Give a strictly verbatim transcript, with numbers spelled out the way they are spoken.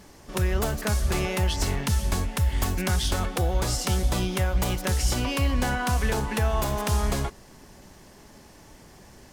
Было как прежде, наша осень, и я в ней так сильно влюблен.